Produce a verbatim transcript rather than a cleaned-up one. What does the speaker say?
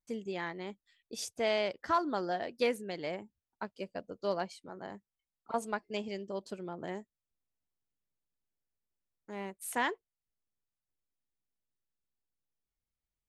tatildi yani. İşte kalmalı, gezmeli, Akyaka'da dolaşmalı, Azmak Nehri'nde oturmalı. Evet, sen?